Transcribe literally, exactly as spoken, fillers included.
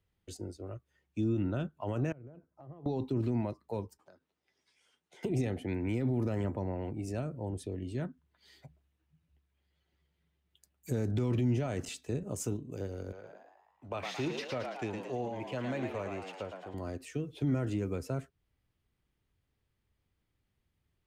sonra yığınla. Ama nereden? Aha bu oturduğum koltuktan. Diyeceğim şimdi. Niye buradan yapamam o izah? Onu söyleyeceğim. E, dördüncü ayet işte. Asıl e, başlığı çıkarttığım, o mükemmel ifadeyi çıkarttığım ayet şu. Sümmerciye basar.